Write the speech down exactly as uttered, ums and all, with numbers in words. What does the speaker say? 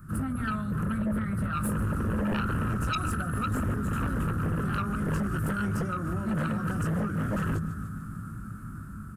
ten-year-old reading fairy tales. Tell us about books that those children will go into the fairy tale world of All That's Blue.